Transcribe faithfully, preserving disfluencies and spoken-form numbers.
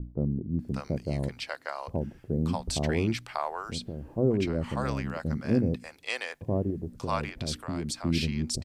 um, that you can, um, check, that you out can check out called Strange, called Strange Powers, Powers which I highly recommend. And in it, and in it Claudia describes, Claudia describes how she and Steve